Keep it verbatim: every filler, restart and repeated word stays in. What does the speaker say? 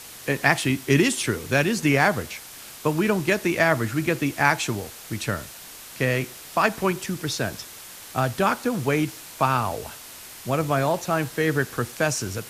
It, actually, it is true. That is the average. But we don't get the average. We get the actual return. Okay, five point two percent. Uh, Doctor Wade Pfau, one of my all-time favorite professors at the